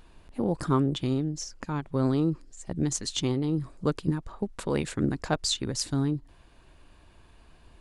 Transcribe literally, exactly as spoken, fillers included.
"It will come, James, God willing," said Missus Channing, looking up hopefully from the cups she was filling.